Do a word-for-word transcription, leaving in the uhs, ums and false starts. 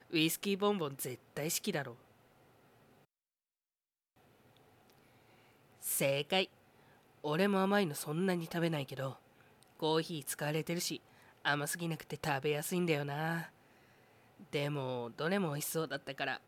ウイスキーボンボン絶対好きだろ。正解。俺も甘いのそんなに食べないけど、コーヒー使われてるし甘すぎなくて食べやすいんだよな。でもどれも美味しそうだったから